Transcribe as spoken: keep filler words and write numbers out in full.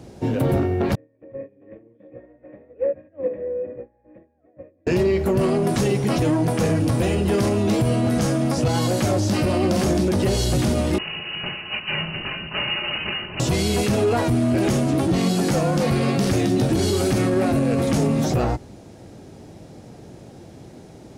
Take a run, take a jump, and bend your knee. Slide across the floor, majestic. She's a life, and you need it already. When you do it right, it's gonna slide.